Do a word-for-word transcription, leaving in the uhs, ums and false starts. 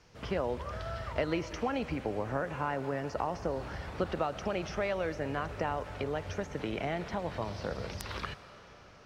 killed. At least twenty people were hurt. High winds also flipped about twenty trailers and knocked out electricity and telephone service.